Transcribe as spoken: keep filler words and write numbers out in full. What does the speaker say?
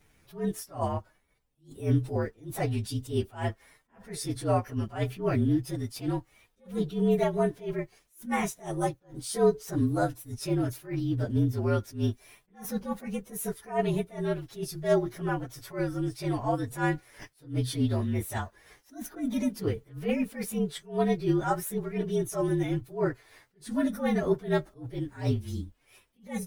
to install the import inside your G T A five. I appreciate you all coming by. If you are new to the channel, definitely do me that one favor. Smash that like button. Show some love to the channel. It's free to you, but means the world to me. And also, don't forget to subscribe and hit that notification bell. We come out with tutorials on the channel all the time, so make sure you don't miss out. So let's go ahead and get into it. The very first thing you want to do, obviously, we're going to be installing the M four, but you want to go ahead and open up OpenIV. If you guys